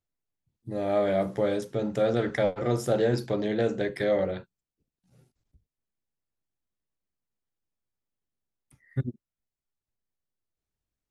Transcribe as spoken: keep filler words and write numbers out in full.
No, vea, pues, pues entonces el carro estaría disponible ¿desde qué hora?